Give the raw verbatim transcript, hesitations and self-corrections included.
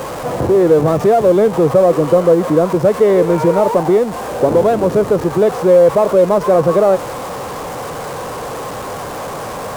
Sí, demasiado lento estaba contando ahí Tirantes. Hay que mencionar también cuando vemos este suplex de parte de Máscara Sagrada.